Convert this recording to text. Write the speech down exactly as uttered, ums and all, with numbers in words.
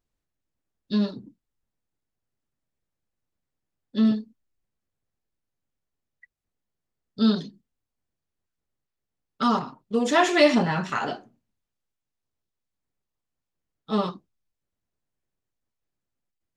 嗯嗯嗯。啊，鲁川是不是也很难爬的？嗯